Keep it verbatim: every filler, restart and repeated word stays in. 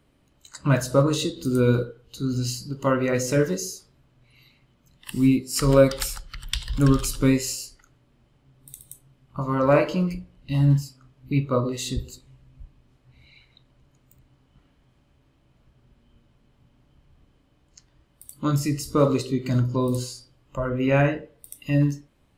Let's publish it to the to the, the Power B I service. We select the workspace of our liking and we publish it. Once it's published, we can close Power B I and